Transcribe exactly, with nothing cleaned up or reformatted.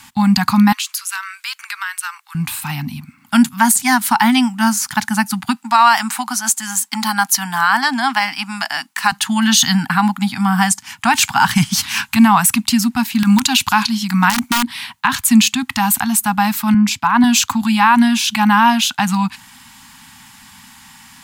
Und da kommen Menschen zusammen, beten gemeinsam und feiern eben. Und was ja vor allen Dingen, du hast gerade gesagt, so Brückenbauer im Fokus ist, dieses Internationale, ne? Weil eben äh, katholisch in Hamburg nicht immer heißt deutschsprachig. Genau, es gibt hier super viele muttersprachliche Gemeinden, achtzehn Stück, da ist alles dabei von Spanisch, Koreanisch, Ghanaisch, also